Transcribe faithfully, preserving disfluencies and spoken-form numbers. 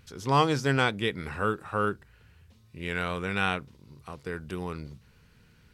As long as they're not getting hurt, hurt, you know, they're not out there doing